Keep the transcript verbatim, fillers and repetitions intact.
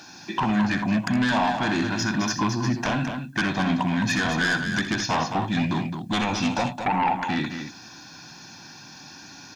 comencé como que me daba pereza hacer las cosas y tal, pero también comencé a ver de que estaba cogiendo grasita, por lo que